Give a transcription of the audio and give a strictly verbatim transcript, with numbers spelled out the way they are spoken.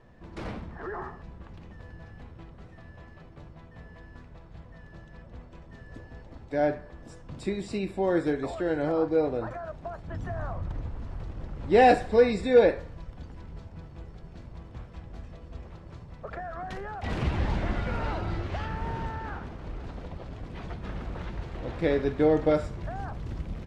God, two C fours are destroying a whole building. I gotta bust it down. Yes, please do it. Okay, ready up. Okay, the door bust.